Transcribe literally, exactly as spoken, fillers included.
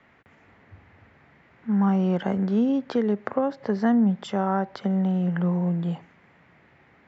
мои родители просто замечательные люди